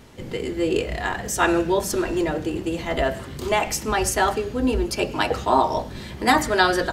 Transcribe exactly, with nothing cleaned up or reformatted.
The, the uh, Simon Wolfson, you know, the, the head of Next, myself, he wouldn't even take my call. And that's when I was at the